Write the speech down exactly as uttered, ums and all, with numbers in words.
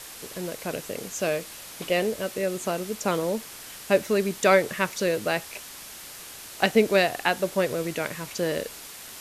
and that kind of thing. So again, at the other side of the tunnel, hopefully we don't have to, like, I think we're at the point where we don't have to